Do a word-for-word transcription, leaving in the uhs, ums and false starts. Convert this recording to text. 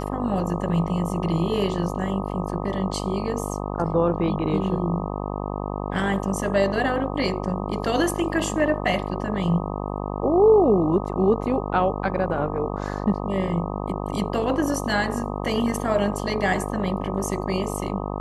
muito famosa também. Tem as igrejas, né? Enfim, super antigas. Adoro ver igreja. E... Ah, então você vai adorar Ouro Preto. E todas têm cachoeira perto também. Uh, útil, útil ao agradável. É. E, e todas as cidades têm restaurantes legais também para você conhecer.